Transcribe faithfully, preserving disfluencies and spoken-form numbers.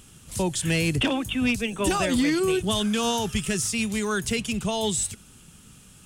folks made. Don't you even go Don't there you? with me. Well, no, because, see, we were taking calls